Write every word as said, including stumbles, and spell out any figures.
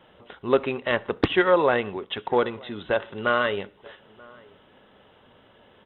looking at the pure language according to Zephaniah